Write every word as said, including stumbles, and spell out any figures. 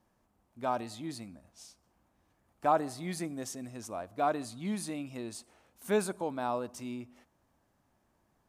God is using this. God is using this in his life. God is using his physical malady